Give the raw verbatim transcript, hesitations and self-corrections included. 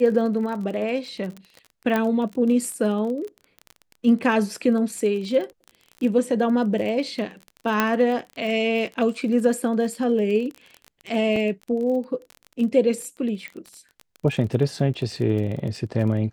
dando uma brecha para uma punição em casos que não seja, e você dá uma brecha para é, a utilização dessa lei é, por interesses políticos. Poxa, interessante esse, esse tema, hein?